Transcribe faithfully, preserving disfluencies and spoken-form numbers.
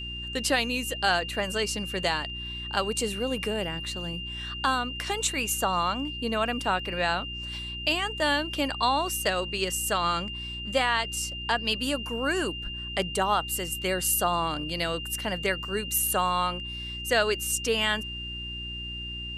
The Chinese uh, translation for that, uh, which is really good, actually. Um, country song, you know what I'm talking about. Anthem can also be a song that uh, maybe a group adopts as their song. You know, it's kind of their group's song. So it stands